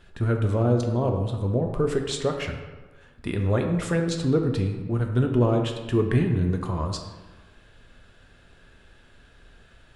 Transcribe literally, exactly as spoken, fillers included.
to have devised models of a more perfect structure, the enlightened friends to liberty would have been obliged to abandon the cause